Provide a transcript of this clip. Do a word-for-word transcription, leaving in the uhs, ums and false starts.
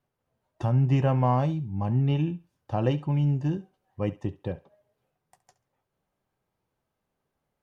தந்திரமாய் மண்ணில் தலைகுனிந்து வைத்திட்ட